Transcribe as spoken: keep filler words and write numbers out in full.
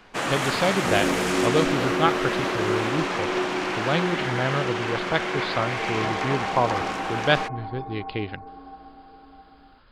had decided that, although he was not particularly youthful, the language and manner of the respectful son to a revered father would best befit the occasion.